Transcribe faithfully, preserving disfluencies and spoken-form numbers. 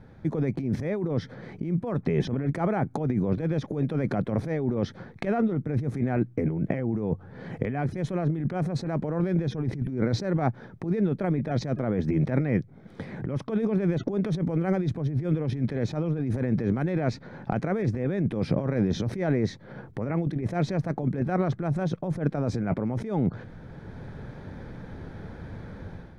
de quince euros, importe sobre el que habrá códigos de descuento de catorce euros, quedando el precio final en un euro. El acceso a las mil plazas será por orden de solicitud y reserva, pudiendo tramitarse a través de Internet. Los códigos de descuento se pondrán a disposición de los interesados de diferentes maneras, a través de eventos o redes sociales. Podrán utilizarse hasta completar las plazas ofertadas en la promoción.